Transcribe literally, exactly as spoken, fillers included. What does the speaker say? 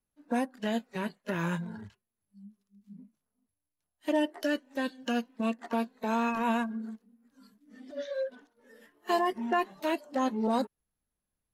Da da da da. Da da da da da da da. Da da da da da.